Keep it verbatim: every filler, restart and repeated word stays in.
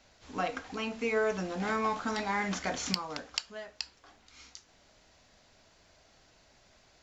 like lengthier than the normal curling iron. It's got a smaller clip.